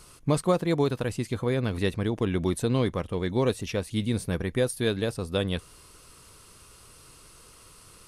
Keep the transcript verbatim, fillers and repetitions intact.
Москва требует от российских военных взять Мариуполь любой ценой. Портовый город сейчас единственное препятствие для создания